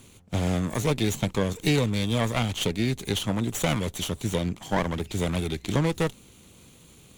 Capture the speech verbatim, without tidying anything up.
Az egésznek az élménye az átsegít, és ha mondjuk szenvedsz is a tizenharmadik tizenegyedik kilométert,